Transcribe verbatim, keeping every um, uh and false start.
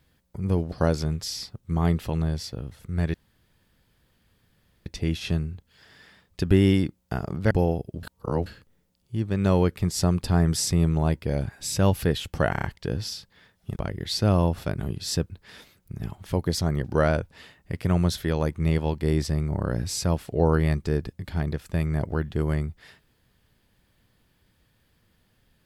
the presence, mindfulness, of meditation to be uh, very, even though it can sometimes seem like a selfish practice, you know, by yourself. I know you sit, you know, focus on your breath. It can almost feel like navel gazing or a self-oriented kind of thing that we're doing.